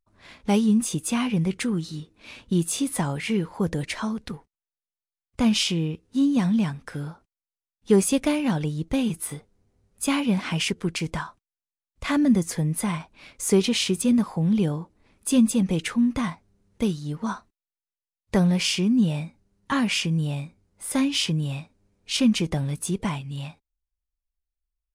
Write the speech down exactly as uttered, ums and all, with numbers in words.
来引起家人的注意，以期早日获得超度。但是阴阳两隔，有些干扰了一辈子，家人还是不知道。他们的存在随着时间的洪流渐渐被冲淡，被遗忘。等了十年、二十年、三十年，甚至等了几百年。